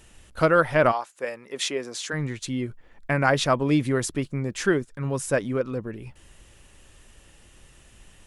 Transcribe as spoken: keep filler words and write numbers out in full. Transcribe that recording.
Cut her head off, then, if she is a stranger to you, and I shall believe you are speaking the truth and will set you at liberty."